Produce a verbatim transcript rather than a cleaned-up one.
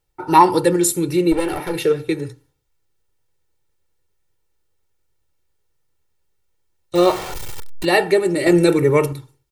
معاهم قدام الاسموديني باين او حاجه شبه كده. اه، لاعب جامد من ايام نابولي برضه.